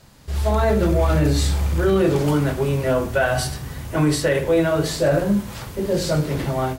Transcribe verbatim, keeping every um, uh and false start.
Five to one is really the one that we know best, and we say, well, you know, the seven, it does something kind of like